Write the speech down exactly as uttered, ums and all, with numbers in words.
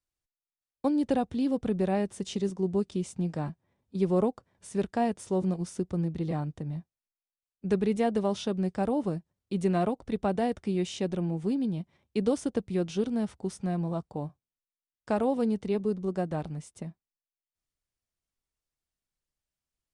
Он неторопливо пробирается через глубокие снега, его рог сверкает, словно усыпанный бриллиантами. Добредя до волшебной коровы, единорог припадает к ее щедрому вымени и досыта пьет жирное вкусное молоко. Корова не требует благодарности.